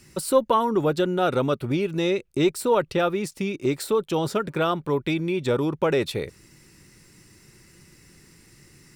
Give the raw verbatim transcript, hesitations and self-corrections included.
બસ્સો પાઉન્ડ વજનના રમતવીરને, એકસો અઠ્યાવીસ થી એકસો ચોંસઠ ગ્રામ પ્રોટીનની જરૂર પડે છે.